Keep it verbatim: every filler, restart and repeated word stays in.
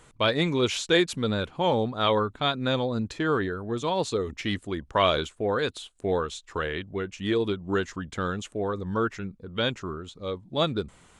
By English statesmen at home, our continental interior was also chiefly prized for its forest trade, which yielded rich returns for the merchant adventurers of London.